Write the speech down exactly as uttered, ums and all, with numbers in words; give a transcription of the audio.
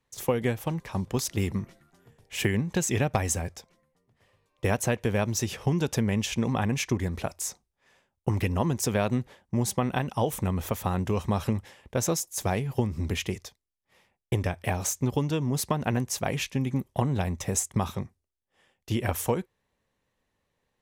Folge von Campus Leben. Schön, dass ihr dabei seid. Derzeit bewerben sich hunderte Menschen um einen Studienplatz. Um genommen zu werden, muss man ein Aufnahmeverfahren durchmachen, das aus zwei Runden besteht. In der ersten Runde muss man einen zweistündigen Online-Test machen. Die Erfolg